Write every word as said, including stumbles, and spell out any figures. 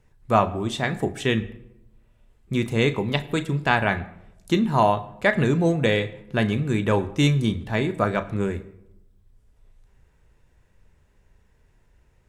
vào buổi sáng phục sinh. Như thế cũng nhắc với chúng ta rằng chính họ, các nữ môn đệ, là những người đầu tiên nhìn thấy và gặp người.